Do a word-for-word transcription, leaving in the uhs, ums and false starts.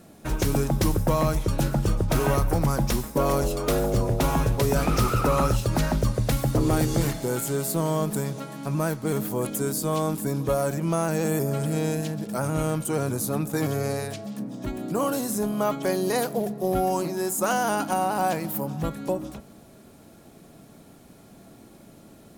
Say something, I might be forty something, but in my head, I'm twenty something. No reason my pele, oh oh, is a sign from my pop.